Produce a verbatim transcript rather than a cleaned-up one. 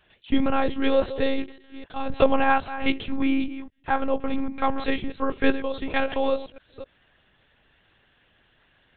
Humanized real estate. Uh, someone asked, hey, can we have an opening conversation for a physical? So he kind of told us